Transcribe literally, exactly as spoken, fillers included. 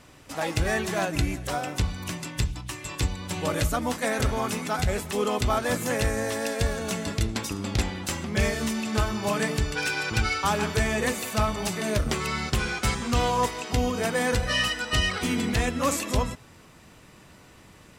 y delgadita. Por esa mujer bonita es puro padecer. Me enamoré al ver esa mujer, no pude ver y menos con